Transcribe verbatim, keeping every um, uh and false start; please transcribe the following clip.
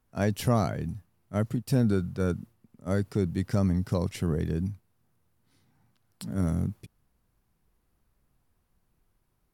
I tried. I pretended that I could become enculturated. Uh,